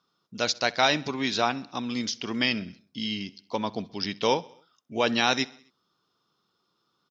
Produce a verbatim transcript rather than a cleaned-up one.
Destacà improvisant amb l'instrument i, com a compositor, guanyà diversos premis.